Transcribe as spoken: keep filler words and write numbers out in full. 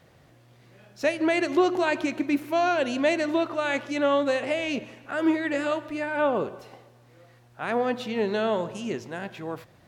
Satan made it look like it could be fun. He made it look like, you know, that, hey, I'm here to help you out. I want you to know he is not your friend.